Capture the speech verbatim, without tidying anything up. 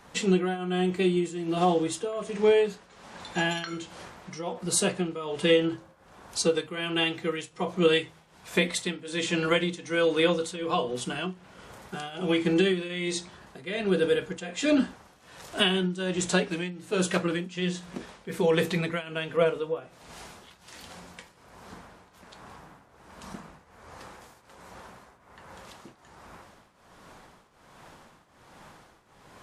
the ground anchor using the hole we started with and drop the second bolt in so the ground anchor is properly fixed in position, ready to drill the other two holes now. Uh, we can do these again with a bit of protection and uh, just take them in the first couple of inches before lifting the ground anchor out of the way.